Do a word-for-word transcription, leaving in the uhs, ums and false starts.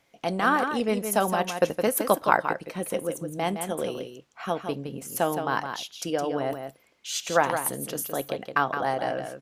And not, and not even, even so much, much for the physical, physical part, part, but because, because it was, it was mentally, mentally helping me so much deal with stress, stress and just like an outlet of